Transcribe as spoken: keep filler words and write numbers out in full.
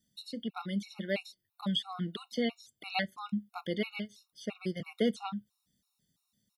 Els equipaments i serveis com són dutxes, telèfon, papereres, servei de neteja.